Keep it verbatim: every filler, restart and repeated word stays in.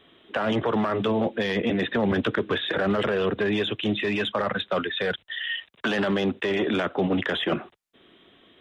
está informando eh, en este momento que pues serán alrededor de diez o quince días para restablecer plenamente la comunicación.